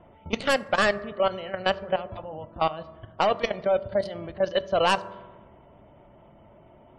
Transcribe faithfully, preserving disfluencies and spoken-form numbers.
You can't ban people on the internet without probable cause. I hope you enjoyed Prison because it's the last